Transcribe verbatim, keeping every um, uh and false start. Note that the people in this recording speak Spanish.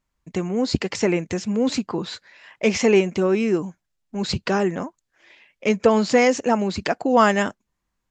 música, excelentes músicos, excelente oído musical, ¿no? Entonces, la música cubana